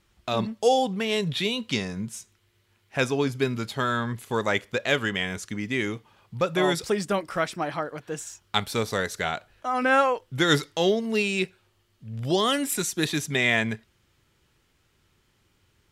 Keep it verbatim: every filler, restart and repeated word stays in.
Um, mm-hmm. Old Man Jenkins has always been the term for like the everyman in Scooby-Doo. But there oh, is... Please don't crush my heart with this. I'm so sorry, Scott. Oh, no. There's only one suspicious man